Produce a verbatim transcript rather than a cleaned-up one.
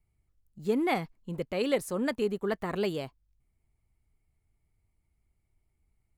என்ன இந்த டெய்லர் சொன்ன தேதிக்குள்ள தரலையே?